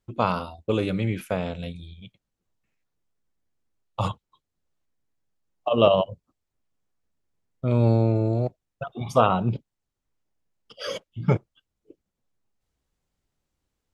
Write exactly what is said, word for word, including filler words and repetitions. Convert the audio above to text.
หรือเปล่าก็เลยยังไม่มีแฟนอะไรอย่างนี้อ๋อเอาเหรอโอ้น่าสงสาร